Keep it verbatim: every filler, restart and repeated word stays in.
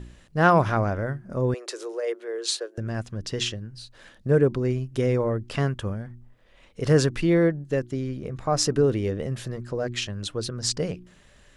Now, however, owing to the labors of the mathematicians, notably Georg Cantor, it has appeared that the impossibility of infinite collections was a mistake.